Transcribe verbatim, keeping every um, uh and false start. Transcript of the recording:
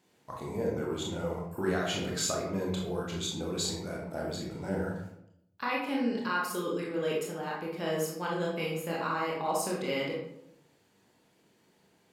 walking in. There was no reaction of excitement or just noticing that I was even there. I can absolutely relate to that because one of the things that I also did